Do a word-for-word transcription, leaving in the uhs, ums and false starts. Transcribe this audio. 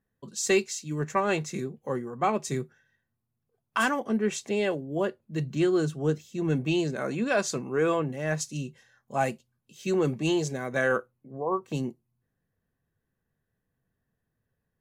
sakes you were trying to, or you were about to. I don't understand what the deal is with human beings now. You got some real nasty, like, human beings now that are working